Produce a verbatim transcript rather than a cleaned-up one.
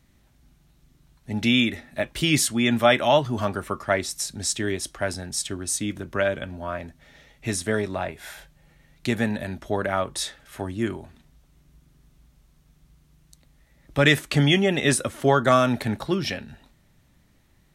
Indeed, at peace we invite all who hunger for Christ's mysterious presence to receive the bread and wine, his very life, given and poured out for you. But if communion is a foregone conclusion,